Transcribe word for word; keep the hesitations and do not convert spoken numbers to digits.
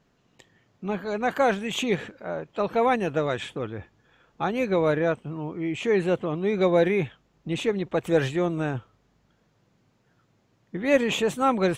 На, на каждый чих э, толкование давать, что ли? Они говорят, ну, еще и за то, ну и говори, ничем не подтвержденное. Верующий с нам, говорит,